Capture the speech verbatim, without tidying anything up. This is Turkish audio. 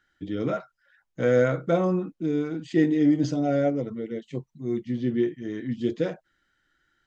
diyorlar. Ee, ben onun e, şeyini evini sana ayarlarım öyle çok e, cüzi bir e, ücrete.